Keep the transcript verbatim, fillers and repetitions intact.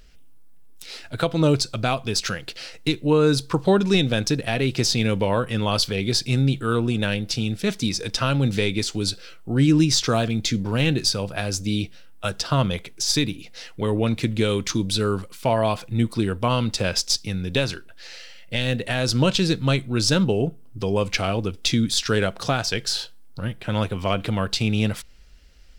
A couple notes about this drink. It was purportedly invented at a casino bar in Las Vegas in the early nineteen fifties, a time when Vegas was really striving to brand itself as the Atomic City, where one could go to observe far-off nuclear bomb tests in the desert. And as much as it might resemble the love child of two straight-up classics, right, kind of like a vodka martini and a